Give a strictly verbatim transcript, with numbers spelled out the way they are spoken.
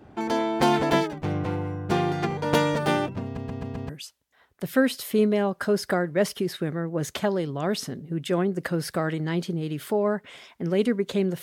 The first female Coast Guard rescue swimmer was Kelly Larson, who joined the Coast Guard in nineteen eighty-four and later became the